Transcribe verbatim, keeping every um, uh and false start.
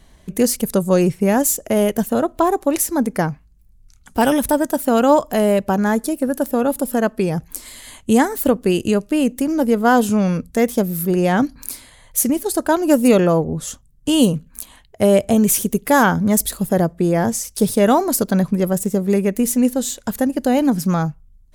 βελτίωση και αυτοβοήθειας, ε, τα θεωρώ πάρα πολύ σημαντικά. Παρ' όλα αυτά δεν τα θεωρώ ε, πανάκια και δεν τα θεωρώ αυτοθεραπεία. Οι άνθρωποι οι οποίοι τείνουν να διαβάζουν τέτοια βιβλία, συνήθως το κάνουν για δύο λόγους. Ή ε, ενισχυτικά μιας ψυχοθεραπείας, και χαιρόμαστε όταν έχουμε διαβάσει τέτοια βιβλία, γιατί συνήθως αυτά είναι και το έναυσμα